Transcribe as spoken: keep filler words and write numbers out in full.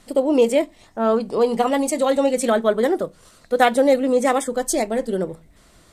তো তবু মেজে ওই ওই গামলার নিচে জল জমে গেছিল অল্প অল্প, জানো তো তো তার জন্য এগুলি মেজে আবার শুকাচ্ছি, একবারে তুলে নেবো।